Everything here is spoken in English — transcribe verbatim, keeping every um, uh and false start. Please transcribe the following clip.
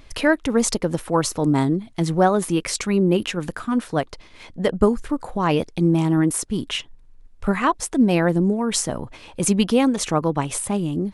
characteristic of the forceful men, as well as the extreme nature of the conflict, that both were quiet in manner and speech. Perhaps the mayor the more so, as he began the struggle by saying,